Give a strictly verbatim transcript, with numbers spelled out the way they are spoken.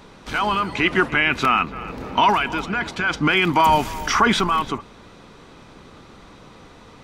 Telling them, keep your pants on. All right, this next test may involve trace amounts of